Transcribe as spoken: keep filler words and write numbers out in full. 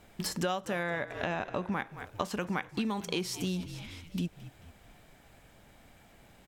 dat er uh, ook maar als er ook maar iemand is die die